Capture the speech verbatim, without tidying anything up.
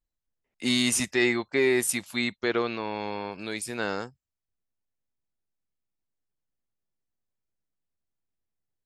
Y si te digo que sí fui, pero no, no hice nada.